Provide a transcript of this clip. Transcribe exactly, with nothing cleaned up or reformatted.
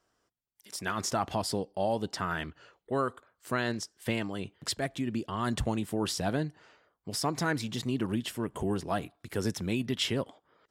It's nonstop hustle all the time. Work, friends, family expect you to be on twenty-four seven. Well, sometimes you just need to reach for a Coors Light because it's made to chill.